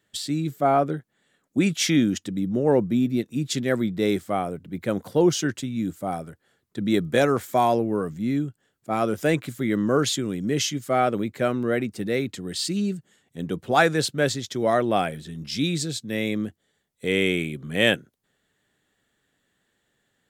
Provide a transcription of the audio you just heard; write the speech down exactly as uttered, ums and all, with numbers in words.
See, Father, we choose to be more obedient each and every day, Father, to become closer to you, Father, to be a better follower of you. Father, thank you for your mercy when we miss you, Father. We come ready today to receive and to apply this message to our lives. In Jesus' name, amen.